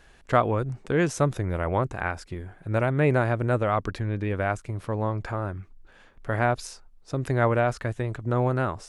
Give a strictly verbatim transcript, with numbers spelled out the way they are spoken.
Trotwood, there is something that I want to ask you, and that I may not have another opportunity of asking for a long time. Perhaps something I would ask, I think, of no one else.